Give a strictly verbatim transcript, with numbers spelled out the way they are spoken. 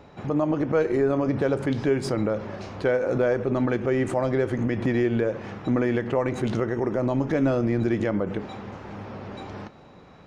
ഇപ്പം നമുക്കിപ്പോൾ നമുക്ക് ചില ഫിൽറ്റേഴ്സ് ഉണ്ട്. അതായത് ഇപ്പം നമ്മളിപ്പോൾ ഈ ഫോണോഗ്രാഫിക് മെറ്റീരിയലിൽ നമ്മൾ ഇലക്ട്രോണിക് ഫിൽറ്ററൊക്കെ കൊടുക്കാൻ നമുക്ക് തന്നെ അത് നിയന്ത്രിക്കാൻ പറ്റും.